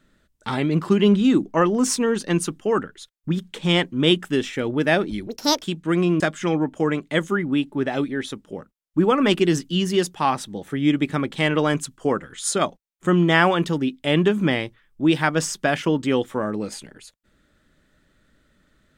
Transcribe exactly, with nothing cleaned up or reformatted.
I'm including you, our listeners and supporters. We can't make this show without you. We can't keep bringing exceptional reporting every week without your support. We want to make it as easy as possible for you to become a Canadaland supporter. So, from now until the end of May, we have a special deal for our listeners.